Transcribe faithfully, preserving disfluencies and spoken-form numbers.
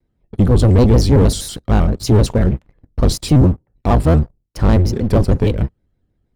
equals omega zero, uh, zero squared plus two alpha times delta theta.